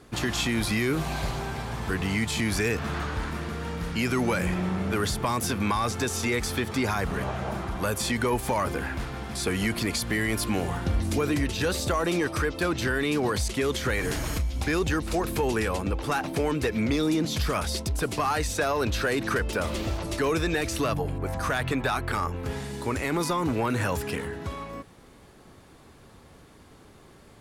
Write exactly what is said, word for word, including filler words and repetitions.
Choose you, or do you choose it? Either way, the responsive Mazda C X fifty Hybrid lets you go farther so you can experience more. Whether you're just starting your crypto journey or a skilled trader, build your portfolio on the platform that millions trust to buy, sell, and trade crypto. Go to the next level with Kraken dot com. Con Amazon One Healthcare.